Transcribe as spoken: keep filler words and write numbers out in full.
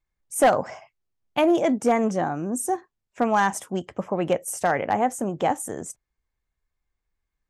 So, any addendums from last week before we get started? I have some guesses.